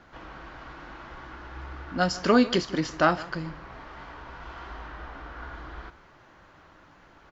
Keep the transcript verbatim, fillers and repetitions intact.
настройки с приставкой